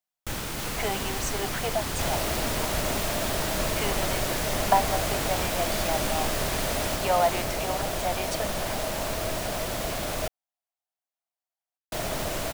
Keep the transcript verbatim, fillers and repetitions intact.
그 유수를 풀밭이었고 그 눈은 만왕의 자를 멸시하며 여호와를 두려워하는 자를 존중하니